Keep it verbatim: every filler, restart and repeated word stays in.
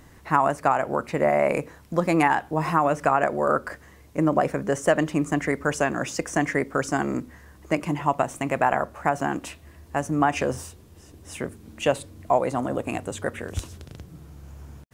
how is God at work today, looking at, well, how is God at work in the life of this seventeenth century person or sixth century person, I think can help us think about our present as much as sort of just always only looking at the scriptures.